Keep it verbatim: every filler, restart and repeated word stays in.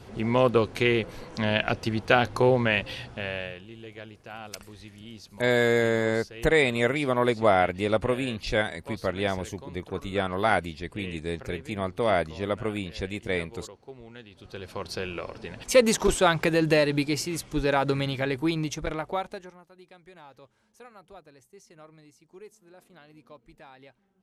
in modo che eh, attività come eh, l'illegalità, l'abusivismo... Eh, treni, arrivano le guardie, la provincia, e qui parliamo su, del quotidiano L'Adige, quindi del Trentino Alto Adige, la provincia di Trento. Comune di tutte le forze dell'ordine. Si è discusso anche del derby che si disputerà domenica alle quindici per la quarta giornata di campionato. Saranno attuate le stesse norme di sicurezza della finale di Coppa Italia.